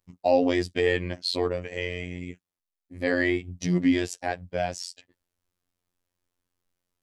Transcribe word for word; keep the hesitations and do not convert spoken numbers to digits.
always been sort of a very dubious at best